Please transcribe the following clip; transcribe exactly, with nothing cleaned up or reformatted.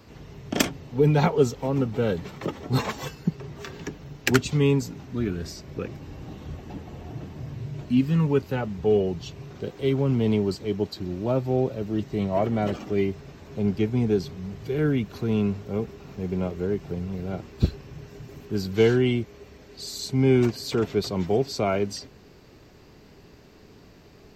when that was on the bed. Which means, look at this, like, even with that bulge, the A one Mini was able to level everything automatically and give me this very clean, oh, maybe not very clean, look at that. This very smooth surface on both sides.